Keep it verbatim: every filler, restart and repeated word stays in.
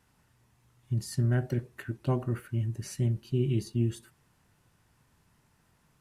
In symmetric cryptography, the same key is used.